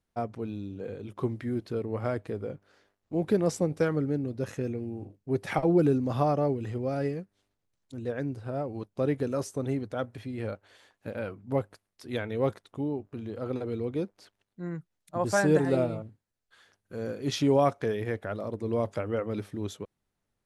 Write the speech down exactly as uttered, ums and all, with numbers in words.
والكمبيوتر وهكذا. ممكن أصلا تعمل منه دخل و... وتحول المهارة والهواية اللي عندها والطريقة اللي أصلا هي بتعبي فيها آه، وقت، يعني وقتكو اللي أغلب الوقت امم هو فعلا ده بصير حقيقي. ل آه، إشي واقعي هيك على أرض الواقع، بيعمل فلوس.